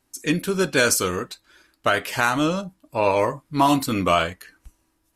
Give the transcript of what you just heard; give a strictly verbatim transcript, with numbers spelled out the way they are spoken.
into the desert by camel or mountain bike.